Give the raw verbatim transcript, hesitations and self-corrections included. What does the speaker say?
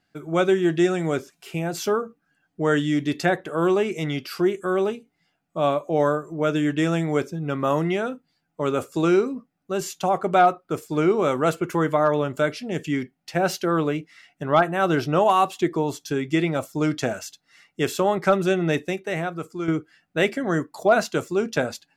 Whether you're dealing with cancer, where you detect early and you treat early, uh, or whether you're dealing with pneumonia or the flu. Let's talk about the flu, a respiratory viral infection. If you test early, and right now there's no obstacles to getting a flu test. If someone comes in and they think they have the flu, they can request a flu test.